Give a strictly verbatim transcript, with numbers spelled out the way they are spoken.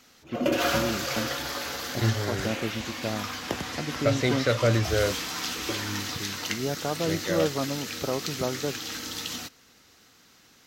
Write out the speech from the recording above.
o que precisa, como é importante a gente estar tá, tá sempre se atualizando. Isso, e acaba Legal. Isso levando para outros lados da vida.